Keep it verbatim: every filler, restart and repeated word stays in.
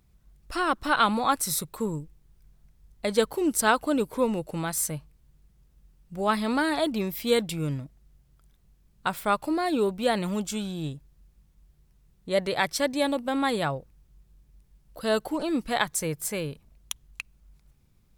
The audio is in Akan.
Paapa amo ate sukuu. Agya Kumtaa kɔ ne kurom wɔ Kumase. Boahema adi mfe aduonu. Afrakoma yɛ obi a ne ho dwo yie. Yɛde akyɛde no bɛma yaw. Kwaku mpɛ ateetee.